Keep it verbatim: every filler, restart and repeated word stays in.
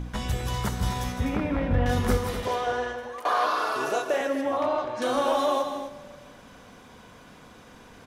We remember one who loved and walked on.